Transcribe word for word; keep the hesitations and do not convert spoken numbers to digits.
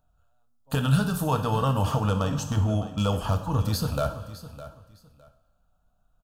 كان الهدف الدوران حول ما يشبه لوح كرة سلة.